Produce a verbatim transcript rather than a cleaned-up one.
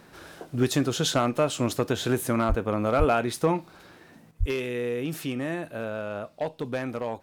duecentosessanta sono state selezionate per andare all'Ariston, e infine eh, otto band rock